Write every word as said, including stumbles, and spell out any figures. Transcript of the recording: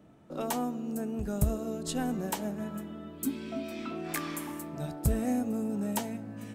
없는 거잖아. 너 때문에